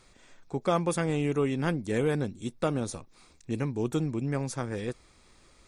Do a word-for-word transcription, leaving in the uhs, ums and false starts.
국가안보상의 이유로 인한 예외는 있다면서 이는 모든 문명사회의